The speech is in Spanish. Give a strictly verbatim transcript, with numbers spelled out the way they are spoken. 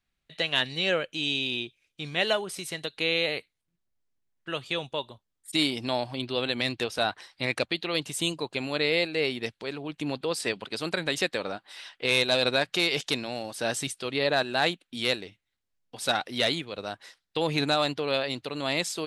A Nier y, y Mellow sí siento que flojeó un poco. Sí, no, indudablemente. O sea, en el capítulo veinticinco que muere L y después los últimos doce, porque son treinta y siete, ¿verdad? Eh, la verdad que es que no, o sea, esa historia era Light y L. O sea, y ahí, ¿verdad? Todo giraba en, torno en torno a eso